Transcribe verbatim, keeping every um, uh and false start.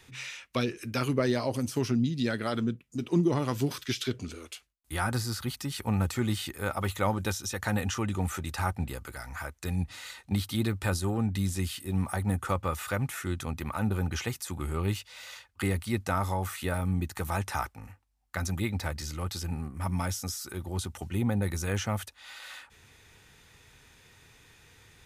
weil darüber ja auch in Social Media gerade mit, mit ungeheurer Wucht gestritten wird. Ja, das ist richtig und natürlich, aber ich glaube, das ist ja keine Entschuldigung für die Taten, die er begangen hat. Denn nicht jede Person, die sich im eigenen Körper fremd fühlt und dem anderen Geschlecht zugehörig, reagiert darauf ja mit Gewalttaten. Ganz im Gegenteil, diese Leute sind, haben meistens große Probleme in der Gesellschaft.